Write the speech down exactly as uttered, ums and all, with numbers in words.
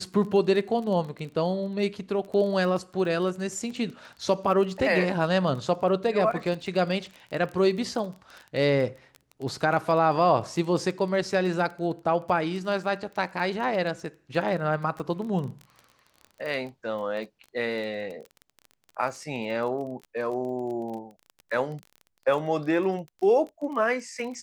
por poder econômico. Então, meio que trocou um elas por elas nesse sentido. Só parou de ter é. guerra, né, mano? Só parou de ter Eu guerra, acho... porque antigamente era proibição. É... Os caras falavam, ó, se você comercializar com tal país, nós vai te atacar e já era. Você, já era, nós mata todo mundo. É, então, é... é assim, é o... É o... É um, é um modelo um pouco mais sensível.